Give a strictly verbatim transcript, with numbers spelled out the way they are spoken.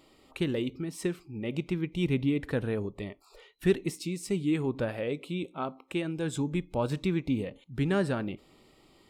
के लाइफ में सिर्फ नेगेटिविटी रेडिएट कर रहे होते हैं। फिर इस चीज़ से ये होता है कि आपके अंदर जो भी पॉजिटिविटी है बिना जाने